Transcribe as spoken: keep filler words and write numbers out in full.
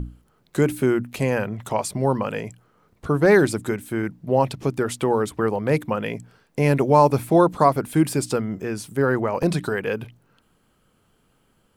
Good food can cost more money. Purveyors of good food want to put their stores where they'll make money, and while the for-profit food system is very well integrated,